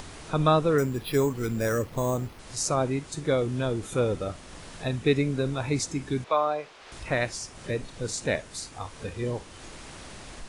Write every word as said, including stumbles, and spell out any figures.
Her mother and the children thereupon decided to go no further, and bidding them a hasty goodbye, Tess bent her steps up the hill.